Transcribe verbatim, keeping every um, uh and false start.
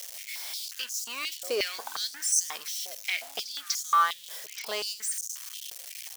If you feel unsafe at any time, please